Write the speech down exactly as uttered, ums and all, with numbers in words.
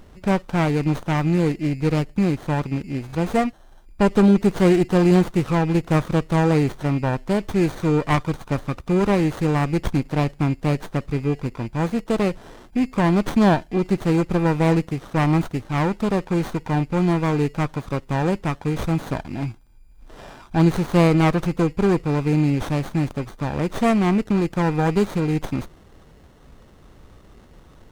какая jednostavnijoj i direktnijoj formi izraza, potom uticaj italijanskih oblika frotole i strembote, čiji su akordska faktura i silabični tretman teksta privukli kompozitore, i konačno uticaj upravo velikih flamanskih autora koji su komponovali kako frotole, tako i šansone. Oni su se, naročito u prvoj polovini šesnaestog stoljeća, nametnuli kao vodeće ličnosti